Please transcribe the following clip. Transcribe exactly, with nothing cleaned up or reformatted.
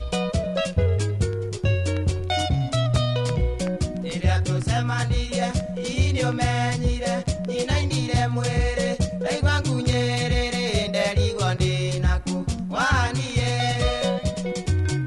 Ira to semaniye inyo menyire inainire mwere laigwa ngunyerere nderi gonde naku wani